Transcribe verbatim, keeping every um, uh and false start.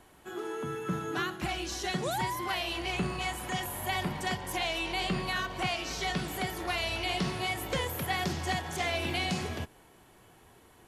My patience is waning. Is this entertaining? Our patience is waning. Is this entertaining?